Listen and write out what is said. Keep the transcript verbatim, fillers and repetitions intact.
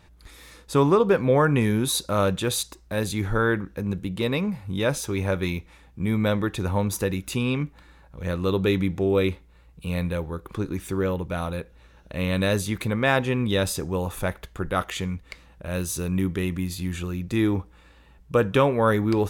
So a little bit more news, uh, just as you heard in the beginning. Yes, we have a new member to the Homesteady team. We had a little baby boy, and uh, we're completely thrilled about it. And as you can imagine, yes, it will affect production, as uh, new babies usually do. But don't worry, we will